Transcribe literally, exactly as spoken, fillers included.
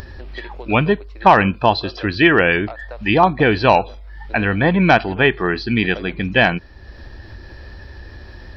When the current passes through zero, the arc goes off and the remaining metal vapors immediately condense.